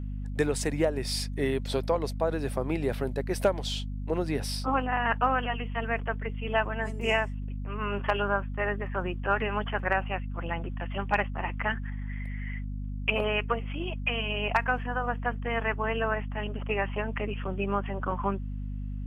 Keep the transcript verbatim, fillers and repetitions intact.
de los cereales, eh, sobre todo a los padres de familia. Frente a qué estamos. Buenos días. Hola, hola Luis Alberto, Priscila, buenos Buen días. Un saludo a ustedes de su auditorio y muchas gracias por la invitación para estar acá. Eh, pues sí, eh, ha causado bastante revuelo esta investigación que difundimos en conjunto